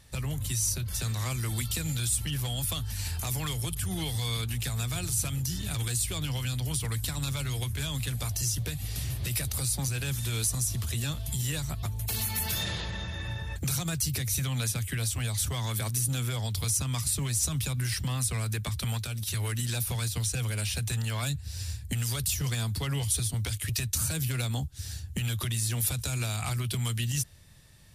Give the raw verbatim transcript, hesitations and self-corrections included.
Salon qui se tiendra le week-end suivant. Enfin, avant le retour euh, du carnaval, samedi, à Bressuire, nous reviendrons sur le carnaval européen auquel participaient les quatre cents élèves de Saint-Cyprien hier. Dramatique accident de la circulation hier soir vers dix-neuf heures entre Saint-Marceau et Saint-Pierre-du-Chemin sur la départementale qui relie La Forêt-sur-Sèvre et la Châtaigneraie. Une voiture et un poids lourd se sont percutés très violemment. Une collision fatale à, à l'automobiliste.